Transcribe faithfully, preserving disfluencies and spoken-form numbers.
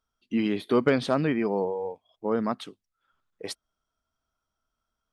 Y estuve pensando y digo, joder, macho,